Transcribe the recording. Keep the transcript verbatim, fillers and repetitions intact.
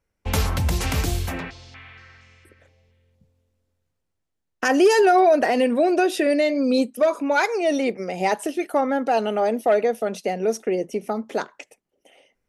Hallihallo und einen wunderschönen Mittwochmorgen, ihr Lieben. Herzlich willkommen bei einer neuen Folge von Sternlos Creative Unplugged.